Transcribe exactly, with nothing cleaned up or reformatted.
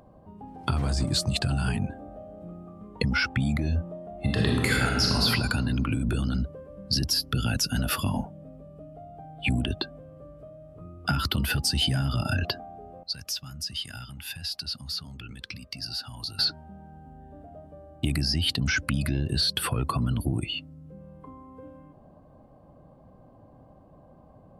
Aber sie ist nicht allein. Im Spiegel, hinter dem Kranz aus flackernden Glühbirnen, sitzt bereits eine Frau. Judith, achtundvierzig Jahre alt, seit zwanzig Jahren festes Ensemblemitglied dieses Hauses. Ihr Gesicht im Spiegel ist vollkommen ruhig.